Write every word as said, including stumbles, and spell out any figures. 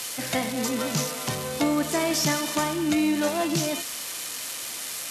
不再伤怀雨落叶。